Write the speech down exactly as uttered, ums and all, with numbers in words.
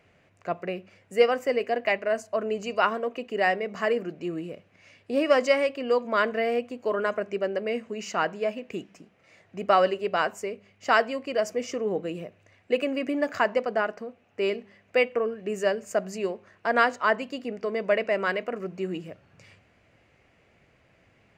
कपड़े, जेवर से लेकर कैटरस और निजी वाहनों के किराए में भारी वृद्धि हुई है। यही वजह है कि लोग मान रहे हैं कि कोरोना प्रतिबंध में हुई शादियां ही ठीक थी। दीपावली के बाद से शादियों की रस्में शुरू हो गई है, लेकिन विभिन्न खाद्य पदार्थों, तेल, पेट्रोल, डीजल, सब्जियों, अनाज आदि की कीमतों में बड़े पैमाने पर वृद्धि हुई है।